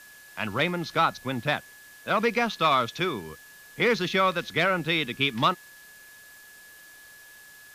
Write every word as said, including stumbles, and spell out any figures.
and Raymond Scott's quintet. There'll be guest stars, too. Here's a show that's guaranteed to keep money.